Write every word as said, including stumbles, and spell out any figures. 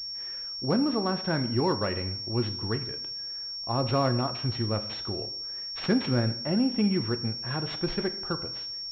When was the last time your writing was graded? Odds are not since you left school. Since then, anything you've written had a specific purpose.